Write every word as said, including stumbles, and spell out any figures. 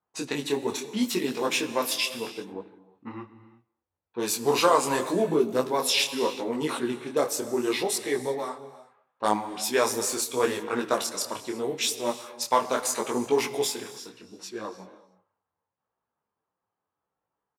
двадцать третий год в Питере, это вообще двадцать четвёртый год. Угу. То есть буржуазные клубы до двадцать четвёртого, у них ликвидация более жесткая была, там связано с историей пролетарское спортивное общество «Спартак», с которым тоже Косарев, кстати, был связан.